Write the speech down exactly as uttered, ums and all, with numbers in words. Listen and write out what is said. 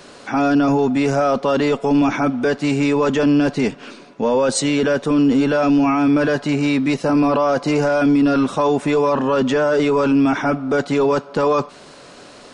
سبحانه بها طريق محبته وجنته، ووسيلة إلى معاملته بثمراتها من الخوف والرجاء والمحبة والتوكل.